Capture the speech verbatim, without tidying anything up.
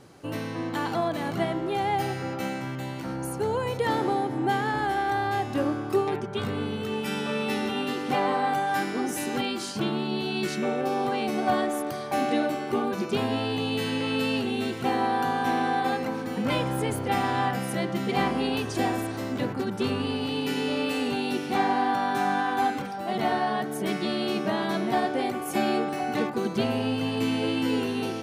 A ona ve mně svůj domov má, dokud dýchám, uslyšíš můj hlas, dokud dýchám. Nechci ztrácet drahý čas, dokud dýchám. Rád se dívám na ten cíl, dokud dýchám.